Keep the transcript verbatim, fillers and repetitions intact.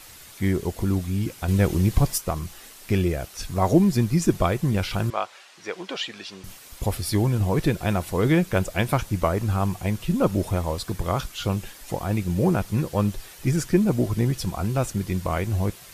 für Ökologie an der Uni Potsdam gelehrt. Warum sind diese beiden ja scheinbar sehr unterschiedlichen Professionen heute in einer Folge? Ganz einfach, die beiden haben ein Kinderbuch herausgebracht, schon vor einigen Monaten, und dieses Kinderbuch nehme ich zum Anlass, mit den beiden heute